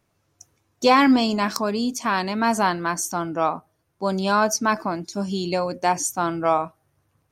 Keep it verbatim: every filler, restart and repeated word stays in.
گر می نخوری طعنه مزن مستان را، بنیاد مکن تو حیله و دستان را.